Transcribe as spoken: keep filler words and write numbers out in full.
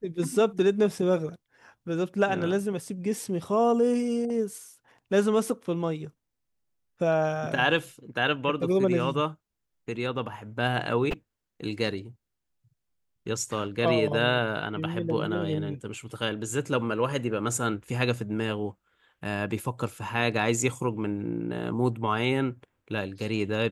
بالظبط، لقيت نفسي بغرق. بالظبط، لا انا آه. لازم اسيب جسمي خالص، لازم اثق في الميه. انت فكانت عارف انت عارف برضو في تجربه لذيذه. رياضة في رياضة بحبها قوي، الجري. يا اسطى الجري ده اه، انا جميله بحبه، جميله انا يعني جميله. انت مش متخيل، بالذات لما الواحد يبقى مثلا في حاجة في دماغه، آه بيفكر في حاجة، عايز يخرج من آه، مود معين. لا الجري ده